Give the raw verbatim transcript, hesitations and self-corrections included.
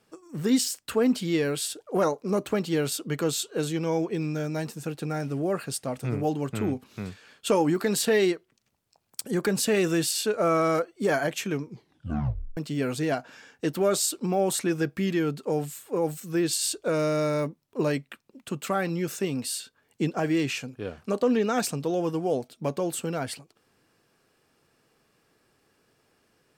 these twenty years, well, not twenty years, because as you know, in uh, nineteen thirty-nine, the war has started, mm. the World War Two. Mm. Mm. So you can say, you can say this, uh, yeah, actually, twenty years, yeah. It was mostly the period of, of this, uh, like, to try new things in aviation. Yeah. Not only in Iceland, all over the world, but also in Iceland.